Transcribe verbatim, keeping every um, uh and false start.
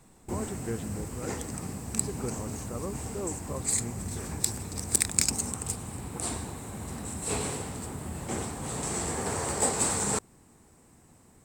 Martin Beardmore approached. He's a good-hearted fellow. Go across to me.